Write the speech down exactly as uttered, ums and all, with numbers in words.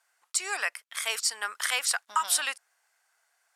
Tuurlijk geeft ze hem, geeft ze mm-hmm. absoluut...